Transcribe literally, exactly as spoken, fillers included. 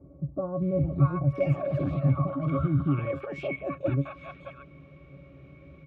Bob knows. I appreciate it.